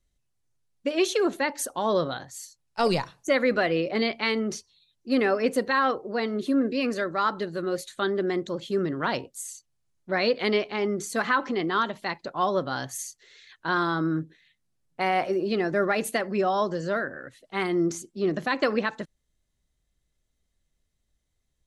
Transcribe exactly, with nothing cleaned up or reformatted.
the issue affects all of us. Oh yeah. It's everybody. And it, and, you know, it's about when human beings are robbed of the most fundamental human rights. Right. And, it, and so how can it not affect all of us? Um, uh, you know, the rights that we all deserve. And, you know, the fact that we have to